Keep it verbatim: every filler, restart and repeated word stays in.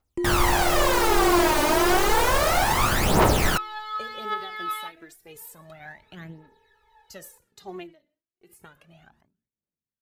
ended up in cyberspace somewhere and just told me that it's not going to happen.